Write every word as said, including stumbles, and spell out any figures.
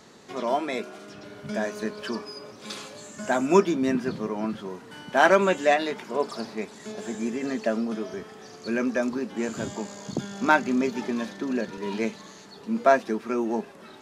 Rome, that's it too. The moody means for on so. Taramat landed focus, as a girina tango, William Tango, Bianca, Mark the medic in a stool at the lay, in past your fro.